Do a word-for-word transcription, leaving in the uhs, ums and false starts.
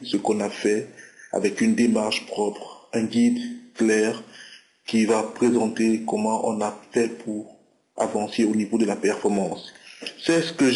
Ce qu'on a fait avec une démarche propre, un guide clair qui va présenter comment on a fait pour avancer au niveau de la performance. C'est ce que